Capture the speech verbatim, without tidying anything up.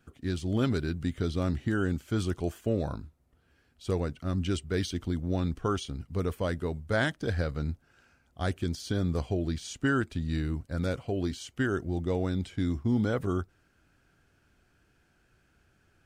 is limited because I'm here in physical form. So I, I'm just basically one person. But if I go back to heaven, I can send the Holy Spirit to you, and that Holy Spirit will go into whomever